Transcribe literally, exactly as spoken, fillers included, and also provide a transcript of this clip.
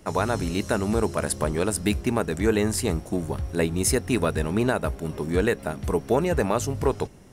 Habana habilita número para españolas víctimas de violencia en Cuba. La iniciativa denominada Punto Violeta propone además un protocolo